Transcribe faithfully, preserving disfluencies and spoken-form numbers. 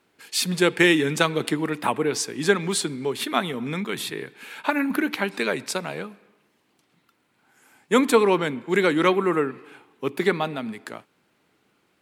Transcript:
심지어 배의 연장과 기구를 다 버렸어요. 이제는 무슨 뭐 희망이 없는 것이에요. 하나님 그렇게 할 때가 있잖아요. 영적으로 보면 우리가 유라굴로를 어떻게 만납니까?